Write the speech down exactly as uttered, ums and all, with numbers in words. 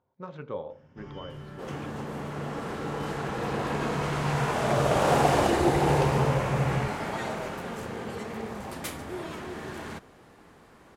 Not at all, replied Scrooge.